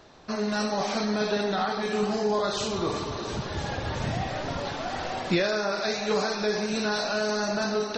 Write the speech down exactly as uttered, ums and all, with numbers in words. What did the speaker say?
أن محمدًا عبده ورسوله يا أيها الذين آمنوا